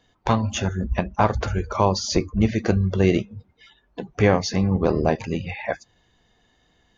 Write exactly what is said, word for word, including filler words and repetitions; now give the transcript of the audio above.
Puncture an artery causes significant bleeding; the piercing will likely have